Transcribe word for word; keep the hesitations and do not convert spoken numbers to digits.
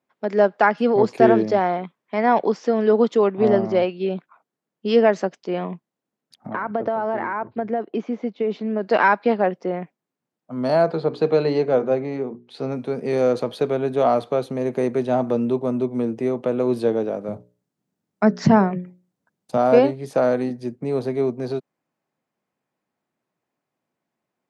मतलब ताकि वो उस ओके। तरफ जाए, है ना? उससे उन लोगों को चोट भी लग हाँ, जाएगी। ये कर सकती हूँ। हाँ, आप कर बताओ, सकते अगर हो, कर आप सकते मतलब इसी सिचुएशन में हो तो आप क्या करते हैं? मैं तो सबसे पहले ये करता कि सुने तो अ, सबसे पहले जो आस-पास मेरे कहीं पे जहाँ बंदूक-वंदूक मिलती है, वो पहले उस जगह जाता। अच्छा, फिर? सारी की सारी जितनी हो सके उतने से